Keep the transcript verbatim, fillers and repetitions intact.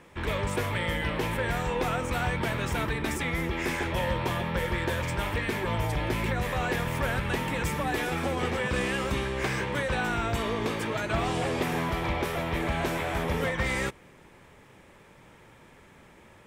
Close to me, feel was like when there's nothing to see. Oh my baby, there's nothing wrong. Killed by a friend and kissed by a whore. Breathe in, breathe out, I don't. Breathe in.